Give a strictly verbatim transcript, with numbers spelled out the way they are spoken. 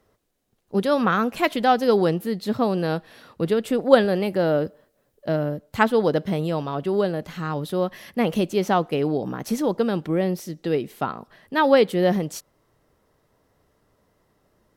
我就马上 catch 到这个文字之后呢，我就去问了那个呃，他说我的朋友嘛，我就问了他，我说那你可以介绍给我吗？其实我根本不认识对方，那我也觉得很